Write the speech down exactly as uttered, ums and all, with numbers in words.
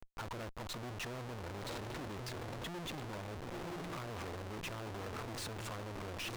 How could I possibly join the notes attributed to, to into one, Ivor, in which I work with so fine a brush,